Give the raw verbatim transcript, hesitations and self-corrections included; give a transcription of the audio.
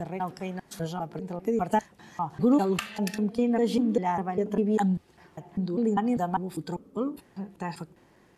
darrere el que hi ha per tant, el grup del quina gent d'allà treballa amb l'Indani de Mago Futrol,